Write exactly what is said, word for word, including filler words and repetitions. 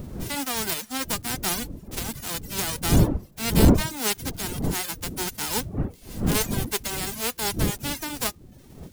宣布離開國家黨，請投自由黨，預料將會出任泰勒嘅副手。呢項決定引起部分資深國